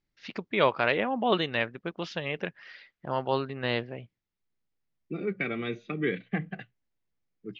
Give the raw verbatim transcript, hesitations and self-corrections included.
fica pior, cara. Aí é uma bola de neve. Depois que você entra, é uma bola de neve, velho. Não, cara, mas sabe, vou te